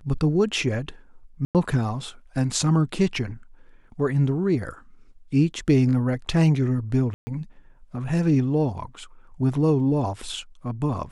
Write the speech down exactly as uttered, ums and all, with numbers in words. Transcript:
but the woodshed, milkhouse, and summer kitchen were in the rear, each being a rectangular building of heavy logs with low lofts above.